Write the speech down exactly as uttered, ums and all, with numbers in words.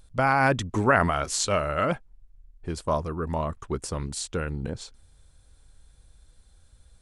"Bad grammar, sir," his father remarked with some sternness.